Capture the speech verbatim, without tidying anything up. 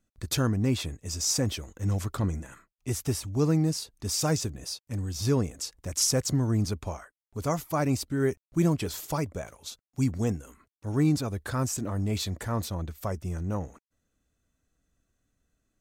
Determination is essential in overcoming them. It's this willingness, decisiveness, and resilience that sets Marines apart. With our fighting spirit, we don't just fight battles, we win them. Marines are the constant our nation counts on to fight the unknown.